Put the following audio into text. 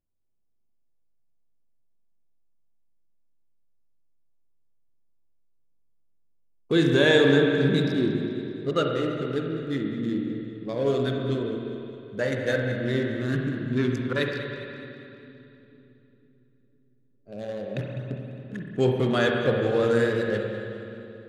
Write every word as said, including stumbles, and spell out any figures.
Pois é, eu lembro que a gente, toda vez que eu lembro de, de igual eu lembro do dez zero de inglês, né? Inglês Express. É, pô, foi uma época boa, né?